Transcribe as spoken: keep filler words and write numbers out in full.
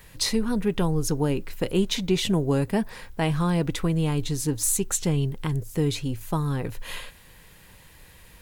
two hundred dollars a week for each additional worker they hire between the ages of sixteen and thirty-five.